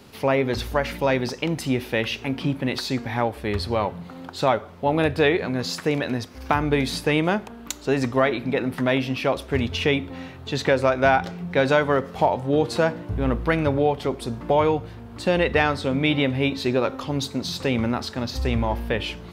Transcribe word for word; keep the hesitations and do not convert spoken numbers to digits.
flavours, fresh flavours into your fish and keeping it super healthy as well. So what I'm going to do, I'm going to steam it in this bamboo steamer. So these are great, you can get them from Asian shops, pretty cheap. Just goes like that, goes over a pot of water. You want to bring the water up to the boil, turn it down to a medium heat so you've got that constant steam, and that's going to steam our fish.